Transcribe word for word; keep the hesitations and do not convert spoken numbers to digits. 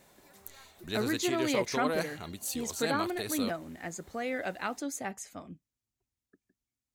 Originally a trumpeter, he is predominantly known as a player of alto saxophone.